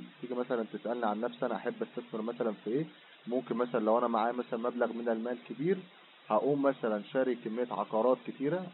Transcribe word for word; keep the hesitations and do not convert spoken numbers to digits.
تيجي مثلا تسألني عن نفسي انا احب استثمر مثلا في ايه، ممكن مثلا لو انا معايا مثلا مبلغ من المال كبير هقوم مثلا شاري كمية عقارات كتيرة